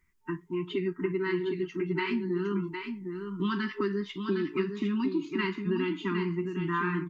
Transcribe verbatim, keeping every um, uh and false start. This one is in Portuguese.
Assim, eu tive o privilégio nos últimos dez anos. Uma das coisas que eu tive muito estresse durante a universidade,